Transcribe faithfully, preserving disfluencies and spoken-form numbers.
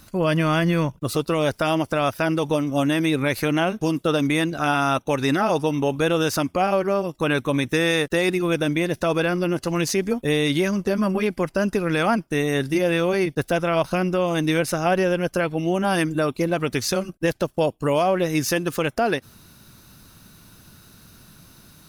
o año a año nosotros estábamos trabajando con ONEMI regional, junto también a coordinado con Bomberos de San Pablo, con el comité técnico que también está operando en nuestro municipio, eh, y es un tema muy importante y relevante. El día de hoy se está trabajando en diversas áreas de nuestra comuna en lo que es la protección de estos probables incendios forestales.